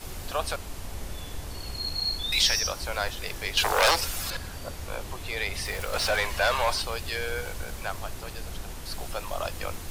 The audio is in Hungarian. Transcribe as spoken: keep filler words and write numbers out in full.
is egy racionális lépés volt Putyin részéről szerintem az, hogy nem hagyta, hogy ez a Skofen maradjon.